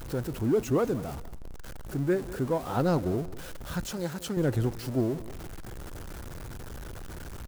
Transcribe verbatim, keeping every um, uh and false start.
들한테 돌려줘야 된다. 근데 그거 안 하고 하청에 하청이나 계속 주고